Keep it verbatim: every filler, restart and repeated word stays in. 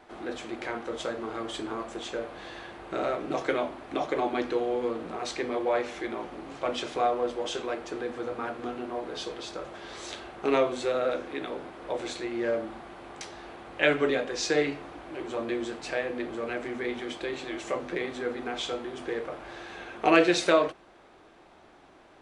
literally camped outside my house in Hertfordshire, um, knocking on knocking on my door and asking my wife, you know, a bunch of flowers, what's it like to live with a madman and all this sort of stuff. And I was, uh, you know, obviously um, everybody had their say. It was on news at ten, it was on every radio station, it was front page of every national newspaper. And I just felt